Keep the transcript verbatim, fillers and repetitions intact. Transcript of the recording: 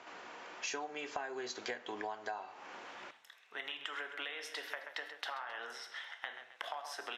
Show me five ways to get to Luanda. We need to replace defective tiles and possibly